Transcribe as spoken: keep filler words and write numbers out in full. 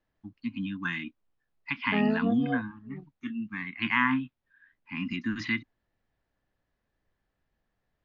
chắc là như về khách hàng là muốn uh, À, marketing về a i, hạn thì tôi sẽ